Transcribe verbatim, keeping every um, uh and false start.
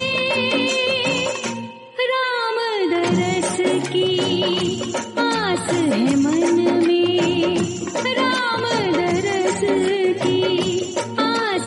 राम दरस की आस है मन में, राम दरस की